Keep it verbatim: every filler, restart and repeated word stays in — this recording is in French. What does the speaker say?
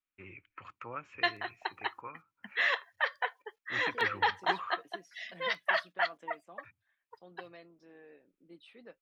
Et pour toi, c'est c'était quoi? Ou c'est OK, toujours en c'est cours? super c'est su c'est super intéressant, ton domaine de d'études.